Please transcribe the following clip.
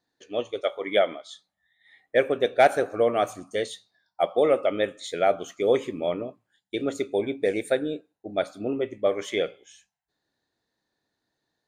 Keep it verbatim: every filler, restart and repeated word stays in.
για τα χωριά μας. Έρχονται κάθε χρόνο αθλητές από όλα τα μέρη της Ελλάδος και όχι μόνο, και είμαστε πολύ περήφανοι που μας τιμούν με την παρουσία τους.